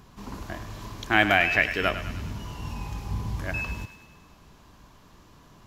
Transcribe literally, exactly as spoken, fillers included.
Đấy, hai bài chạy tự động.